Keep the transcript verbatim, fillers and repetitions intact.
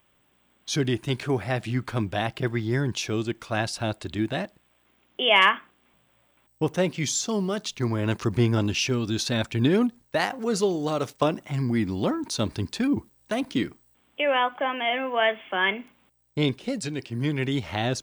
So do you think he'll have you come back every year and show the class how to do that? Yeah. Well, thank you so much, Joanna, for being on the show this afternoon. That was a lot of fun, and we learned something, too. Thank you. You're welcome. It was fun. And Kids in the Community has